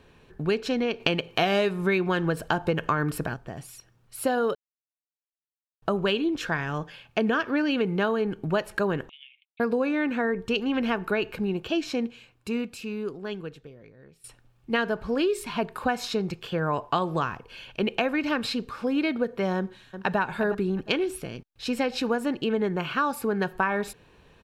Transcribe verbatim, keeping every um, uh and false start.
witch in it, and everyone was up in arms about this. So awaiting trial and not really even knowing what's going on. Her lawyer and her didn't even have great communication due to language barriers. Now, the police had questioned Carol a lot, and every time she pleaded with them about her being innocent. She said she wasn't even in the house when the fire